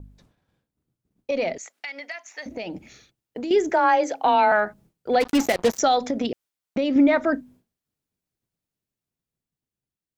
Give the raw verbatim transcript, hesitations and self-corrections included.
It is. And that's the thing. These guys are, like you said, the salt of the earth. They've never